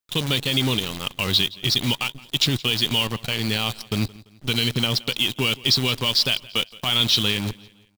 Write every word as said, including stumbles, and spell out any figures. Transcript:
club make any money on that, or is it is it more, truthfully is it more of a pain in the arse than than anything else? But it's worth it's a worthwhile step, but financially and